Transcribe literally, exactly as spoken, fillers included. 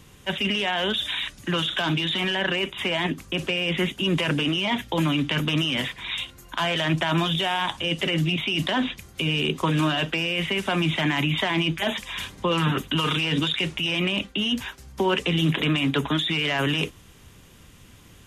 afiliados los cambios en la red, sean E P S intervenidas o no intervenidas. Adelantamos ya eh, tres visitas eh, con nueva E P S, Famisanar y Sanitas, por los riesgos que tiene y por el incremento considerable